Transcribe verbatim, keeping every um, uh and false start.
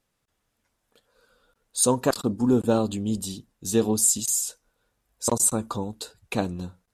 cent quatre boulevard du Midi, zéro six, cent cinquante Cannes